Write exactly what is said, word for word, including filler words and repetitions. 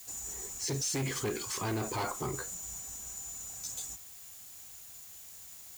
sitzt Siegfried auf einer Parkbank.